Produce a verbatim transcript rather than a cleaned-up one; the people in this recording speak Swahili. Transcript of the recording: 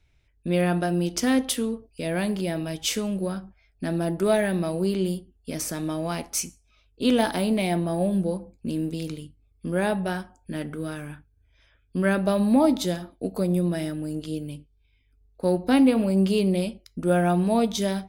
miraba mitatu ya rangi ya machungwa na maduara mawili ya samawati, ila aina ya maumbo ni mbili, mraba na duara. Mraba mmoja uko nyuma ya mwingine. Kwa upande mwingine, duara moja